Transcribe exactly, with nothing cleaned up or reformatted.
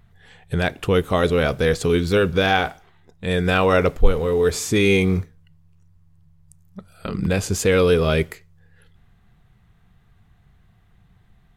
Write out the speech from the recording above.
And that toy car is way out there. So we observed that. And now we're at a point where we're seeing um, necessarily like